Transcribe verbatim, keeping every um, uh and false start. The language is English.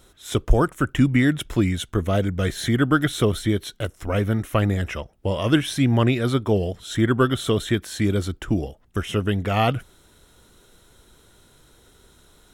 Support for Two Beards Please provided by Cedarburg Associates at Thrivent Financial. While others see money as a goal, Cedarburg Associates see it as a tool for serving God,